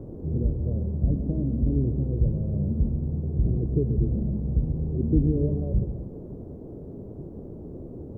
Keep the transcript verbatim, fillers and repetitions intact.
I found it many times that I, I couldn't do that. It took me a while.